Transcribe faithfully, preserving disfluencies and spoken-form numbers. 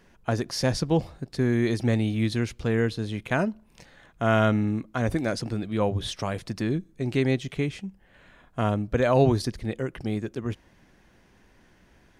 as accessible to as many users, players as you can. Um, and I think that's something that we always strive to do in game education. Um, but it always did kind of irk me that there were